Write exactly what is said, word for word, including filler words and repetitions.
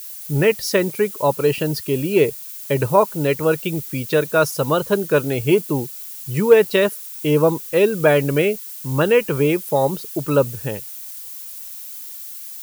Net centric operations के लिए ad hoc networking feature का समर्थन करने हेतु यूएचएफ एवं एल बैंड में मनेट वेव फॉर्म्स उपलब्ध हैं।